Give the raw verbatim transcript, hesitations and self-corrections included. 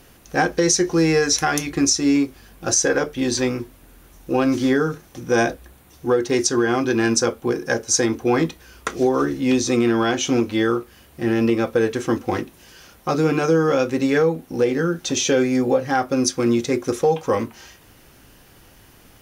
that basically is how you can see a setup using one gear that rotates around and ends up with at the same point, or using an irrational gear and ending up at a different point. I'll do another uh, video later to show you what happens when you take the fulcrum